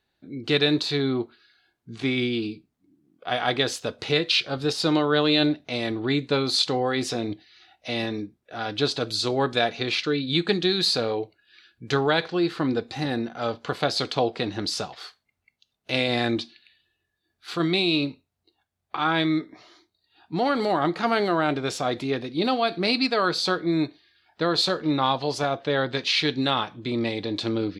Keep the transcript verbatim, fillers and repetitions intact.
get into the, I, I guess, the pitch of the Silmarillion and read those stories and and uh, just absorb that history, you can do so directly from the pen of Professor Tolkien himself. And for me, I'm more and more, I'm coming around to this idea that, you know what, maybe there are certain, there are certain novels out there that should not be made into movies.